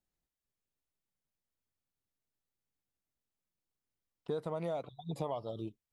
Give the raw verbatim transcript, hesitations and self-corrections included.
كده تمانية تمانية سبعة تقريبا.